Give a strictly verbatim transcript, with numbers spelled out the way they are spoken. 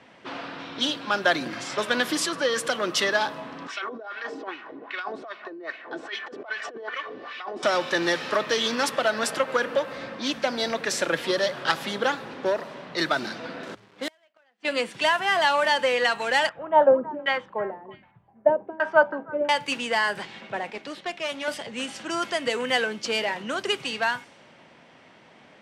y mandarinas. Los beneficios de esta lonchera saludables son que vamos a obtener aceites para el cerebro, vamos a obtener proteínas para nuestro cuerpo y también lo que se refiere a fibra por el banano. La decoración es clave a la hora de elaborar una lonchera escolar. Da paso a tu creatividad para que tus pequeños disfruten de una lonchera nutritiva,